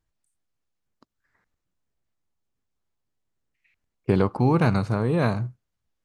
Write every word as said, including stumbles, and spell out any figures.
Qué locura, no sabía.